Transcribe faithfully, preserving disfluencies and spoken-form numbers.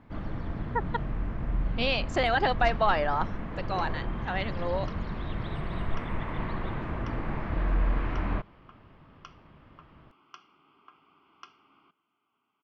นี่แสดงว่าเธอไปบ่อยเหรอแต่ก่อนอ่ะทำไมถึงรู้